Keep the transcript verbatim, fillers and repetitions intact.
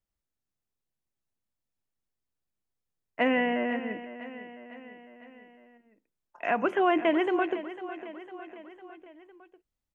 آه، بص هو انت لازم برضو